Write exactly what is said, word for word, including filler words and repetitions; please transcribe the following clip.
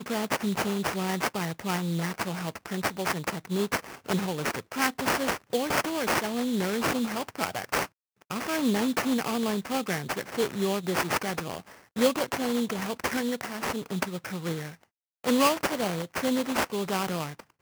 Grad C T is launched by applying natural health principles and techniques in holistic practices or stores selling nourishing health products. Offering nineteen online programs that fit your busy schedule, you'll get training to help turn your passion into a career. Enroll today at trinity school dot org.